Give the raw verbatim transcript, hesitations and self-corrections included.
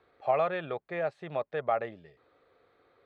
ଫଳରେ ଲୋକେ ଆସି ମତେ ବାଡ଼େଇଲେ ।